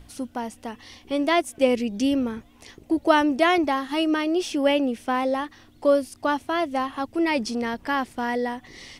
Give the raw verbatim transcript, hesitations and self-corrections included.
superstar, and that's the Redeemer. Kukua mdanda haimaanishi we ni fala, cause kwa Father hakuna jina kaa fala.